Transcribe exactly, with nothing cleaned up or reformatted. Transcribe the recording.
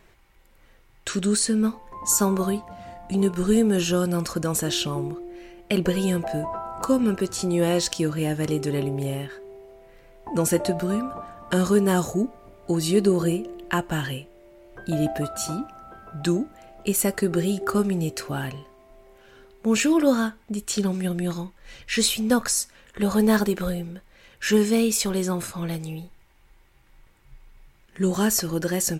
Tout doucement, sans bruit, une brume jaune entre dans sa chambre. Elle brille un peu, comme un petit nuage qui aurait avalé de la lumière. Dans cette brume, un renard roux, aux yeux dorés, apparaît. Il est petit, doux, et sa queue brille comme une étoile. « Bonjour Laura, dit-il en murmurant. « Je suis Nox, le renard des brumes. Je veille sur les enfants la nuit. » Laura se redresse un